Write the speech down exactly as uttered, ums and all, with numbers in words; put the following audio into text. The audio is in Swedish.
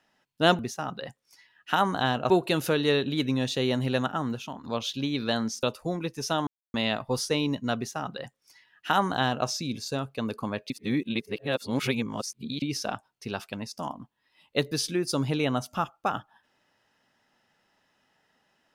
Bisade. Han är att boken följer Lidingö-tjejen Helena Andersson, vars liv vänds för att hon blir tillsammans med Hossein Nabizadeh. Han är asylsökande konvertit som Risa till Afghanistan. Ett beslut som Helenas pappa